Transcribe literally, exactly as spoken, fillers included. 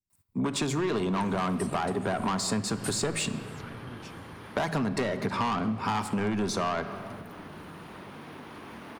which is really an ongoing debate about my sense of perception. Back on the deck at home, half nude as I